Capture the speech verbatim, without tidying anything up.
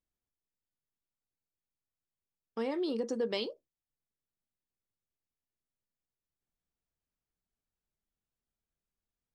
Oi, amiga, tudo bem?